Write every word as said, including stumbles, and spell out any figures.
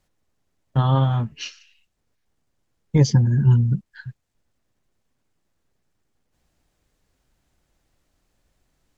啊，确实，嗯，